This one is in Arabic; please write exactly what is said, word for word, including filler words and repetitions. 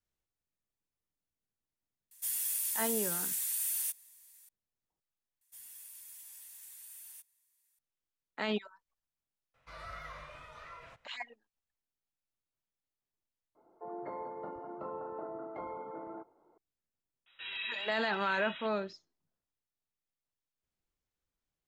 ايوه. ايوه. حلو. لا لا، ما اعرفوش.